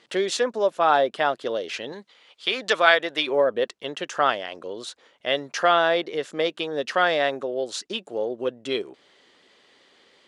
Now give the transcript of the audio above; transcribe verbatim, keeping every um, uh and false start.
To simplify calculation, he divided the orbit into triangles and tried if making the triangles equal would do.